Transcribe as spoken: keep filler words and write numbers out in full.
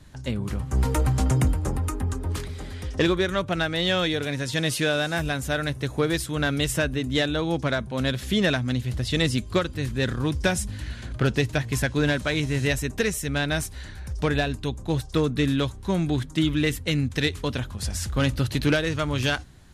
euro. El gobierno panameño y organizaciones ciudadanas lanzaron este jueves una mesa de diálogo para poner fin a las manifestaciones y cortes de rutas, protestas que sacuden al país desde hace tres semanas por el alto costo de los combustibles, entre otras cosas. Con estos titulares vamos ya